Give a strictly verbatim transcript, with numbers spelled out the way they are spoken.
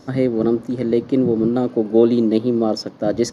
है वो रमती है, लेकिन वो मुन्ना को गोली नहीं मार सकता। जिस